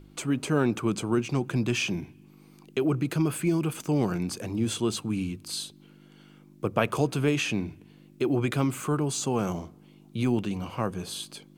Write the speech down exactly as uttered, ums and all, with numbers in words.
to return to its original condition, it would become a field of thorns and useless weeds. But by cultivation, it will become fertile soil, yielding a harvest.